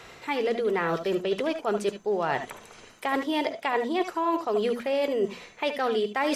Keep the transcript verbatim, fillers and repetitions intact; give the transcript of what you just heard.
ให้ฤดูหนาวเต็มไปด้วยความเจ็บปวดการเฮียการเฮี้ยข้องของยูเครนให้เกาหลีใต้